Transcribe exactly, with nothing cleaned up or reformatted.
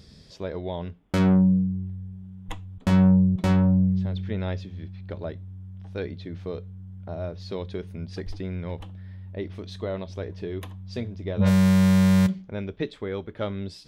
Slater one. Sounds pretty nice if you've got like thirty-two foot uh, sawtooth and sixteen or eight foot square on oscillator two. Sync them together, and then the pitch wheel becomes